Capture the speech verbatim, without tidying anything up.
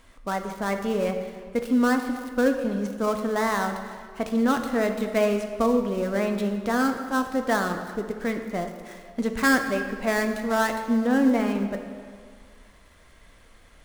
Why, this idea that he might have spoken his thought aloud, had he not heard Gervaise boldly arranging dance after dance with the princess, and apparently preparing to write no name but